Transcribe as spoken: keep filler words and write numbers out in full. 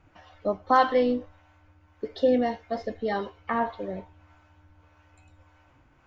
but probably became a marsupium after it.